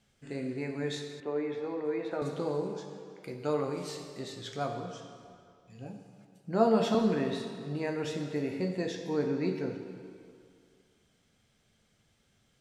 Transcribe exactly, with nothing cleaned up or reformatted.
En griego es tois dolois autos, que dolois es esclavos, ¿verdad? No a los hombres, ni a los inteligentes o eruditos,